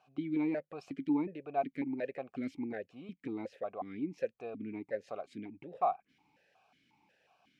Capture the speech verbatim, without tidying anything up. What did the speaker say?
Di wilayah persekutuan dibenarkan mengadakan kelas mengaji, kelas fardu ain serta menunaikan solat sunat duha.